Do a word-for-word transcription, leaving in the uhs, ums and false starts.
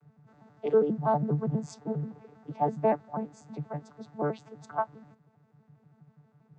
Italy won the wooden spoon because their points difference was worse than Scotland.